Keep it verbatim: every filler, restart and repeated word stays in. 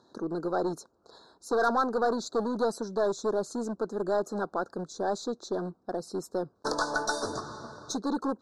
Трудно говорить. Североман говорит, что люди, осуждающие расизм, подвергаются нападкам чаще, чем расисты. Четыре клуб